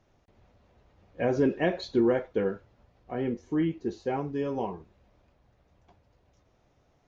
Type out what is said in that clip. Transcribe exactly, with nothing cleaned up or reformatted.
As an ex-director, I am free to sound the alarm.